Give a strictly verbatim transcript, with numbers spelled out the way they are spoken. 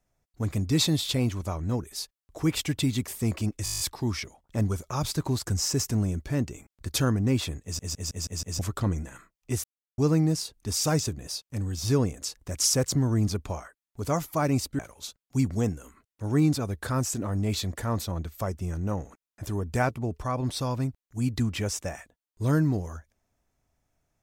When conditions change without notice, quick strategic thinking is crucial. And with obstacles consistently impending, determination is, is, is, is, is, is overcoming them. It's willingness, decisiveness, and resilience that sets Marines apart. With our fighting spirit battles, we win them. Marines are the constant our nation counts on to fight the unknown. And through adaptable problem solving, we do just that. Learn more